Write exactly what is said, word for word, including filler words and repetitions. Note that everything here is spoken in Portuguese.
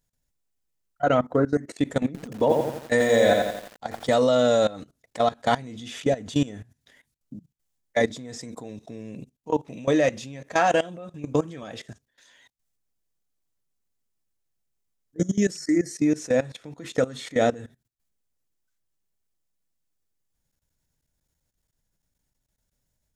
Cara, uma coisa que fica muito bom é aquela, aquela carne desfiadinha. Fiadinha assim com, com, pô, com molhadinha. Caramba, bom demais, cara. Isso, isso, isso. É tipo uma costela desfiada.